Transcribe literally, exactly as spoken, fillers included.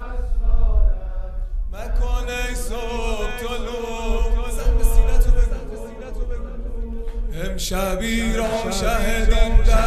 مکانه صبح طلوع بزن به سینه تو بگو امشب ایران شهدان